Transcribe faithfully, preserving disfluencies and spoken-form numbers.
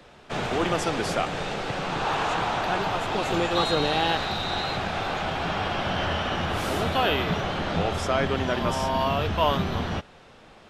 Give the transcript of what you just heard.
通りませんでした。しっかりパスコース埋めてますよね。重たい。オフサイドになります。あー、いかんな。